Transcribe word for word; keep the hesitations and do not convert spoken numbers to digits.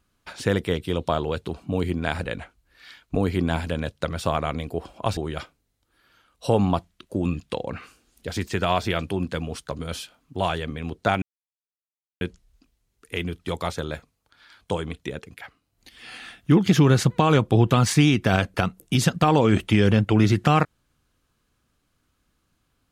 selkeä kilpailuetu muihin nähden, muihin nähden että me saadaan niin kuin asuja hommat kuntoon ja sitten sitä asiantuntemusta myös laajemmin, mutta tämä nyt, ei nyt jokaiselle toimi tietenkään. Julkisuudessa paljon puhutaan siitä, että taloyhtiöiden tulisi tar-